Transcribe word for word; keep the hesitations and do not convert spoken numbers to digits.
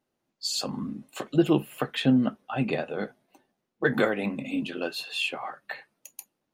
Some fr- little friction, I gather, regarding Angela's shark.